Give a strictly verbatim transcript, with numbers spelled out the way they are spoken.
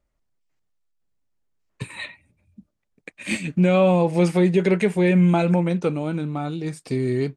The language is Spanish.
No, pues fue, yo creo que fue en mal momento, ¿no? En el mal, este,